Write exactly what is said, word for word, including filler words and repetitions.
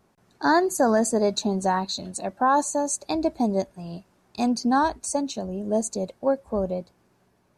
Unsolicited transactions are processed independently and not centrally listed or quoted.